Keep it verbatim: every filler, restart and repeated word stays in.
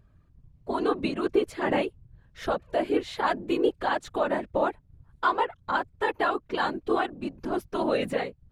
কোনো বিরতি ছাড়াই সপ্তাহের সাত দিনই কাজ করার পর আমার আত্মাটাও ক্লান্ত আর বিধ্বস্ত হয়ে যায়।